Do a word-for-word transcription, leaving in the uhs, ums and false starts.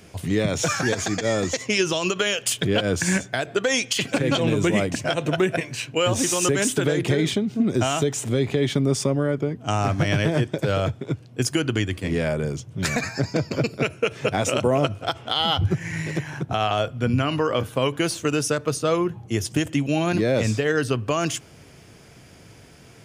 Yes, yes, he does. He is on the bench. Yes, at the beach. He's on the beach, like, at the bench. Well, he's on the bench today. Vacation, too. His huh? sixth vacation this summer, I think. Ah, uh, man, it, it uh, it's good to be the king. Yeah, it is. Yeah. Ask LeBron. uh, the number of focus for this episode is fifty-one, yes. And there's a bunch